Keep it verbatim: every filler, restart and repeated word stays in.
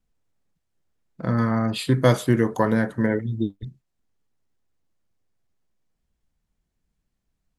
Euh, je suis pas sûr de connaître, mais oui.